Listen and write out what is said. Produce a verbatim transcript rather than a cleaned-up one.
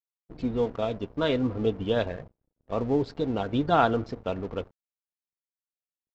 चीज़ों का जितना इल्म हमें दिया है और वो उसके नादीदा आलम से ताल्लुक़ रखता है।